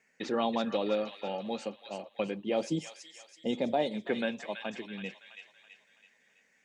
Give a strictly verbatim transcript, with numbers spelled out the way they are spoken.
It's around one dollar for most of uh, for the D L Cs, and you can buy an increment of one hundred units.